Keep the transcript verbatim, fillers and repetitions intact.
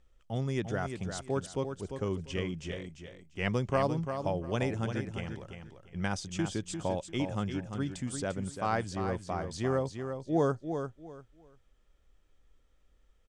Only at DraftKings Sportsbook with code J J. Gambling problem? Call one eight hundred gambler. In Massachusetts, call eight hundred, three two seven, five zero five zero or